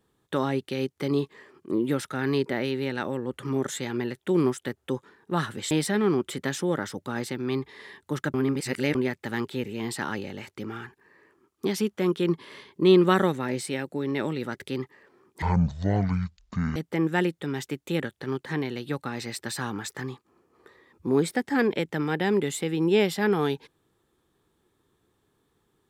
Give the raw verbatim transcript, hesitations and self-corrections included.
Toaikeitteni, joskaan niitä ei vielä ollut morsiamelle tunnustettu, vahvisti. Ei sanonut sitä suorasukaisemmin, koska nimiset leivon jättävän kirjeensä ajelehtimaan. Ja sittenkin, niin varovaisia kuin ne olivatkin, hän valitti, etten välittömästi tiedottanut hänelle jokaisesta saamastani. Muistathan, että Madame de Sévigné sanoi,